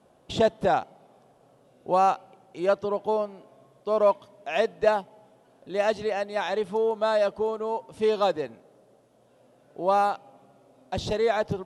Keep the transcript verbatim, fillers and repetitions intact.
شتى ويطرقون طرق عدة لأجل أن يعرفوا ما يكون في غد. والشريعة